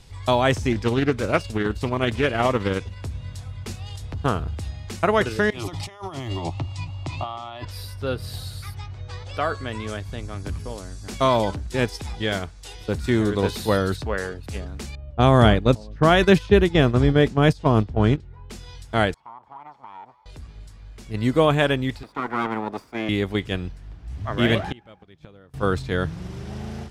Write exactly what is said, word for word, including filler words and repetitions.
Oh, I see. Deleted that. That's weird. So when I get out of it, huh? How do I change the camera angle? Uh, it's the start menu, I think, on controller. Oh, it's yeah, the two or little the squares. Squares, yeah. All right, let's try this shit again. Let me make my spawn point. All right. And you go ahead and you just start driving, and we'll just see if we can right. even keep up with each other at first here.